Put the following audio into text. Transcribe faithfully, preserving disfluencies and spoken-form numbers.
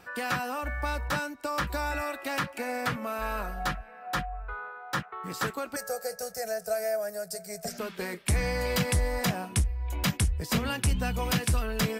Bloqueador pa' tanto calor que quema. Y ese cuerpito que tú tienes, el traje de baño chiquitito te queda. Esa blanquita con el sol y